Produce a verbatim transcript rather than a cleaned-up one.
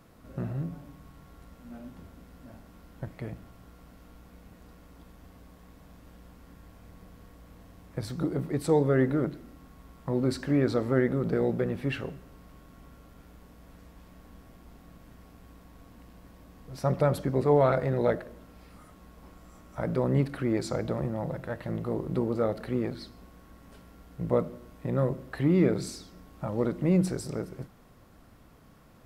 Mm-hmm. Okay. It's good. It's all very good. All these kriyas are very good. They're all beneficial. Sometimes people say, "Oh, I, you know, like I don't need kriyas. I don't, you know, like I can go do without kriyas." But you know, kriyas. Uh, what it means is that it,